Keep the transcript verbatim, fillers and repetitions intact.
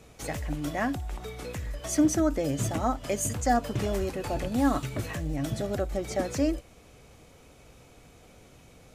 시작합니다. 승소대에서 S자 부교 위를 걸으며 방향쪽으로 펼쳐진